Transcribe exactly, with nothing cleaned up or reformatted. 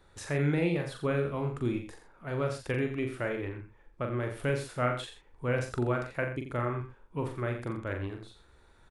As I may as well own to it, I was terribly frightened, but my first thoughts were as to what had become of my companions.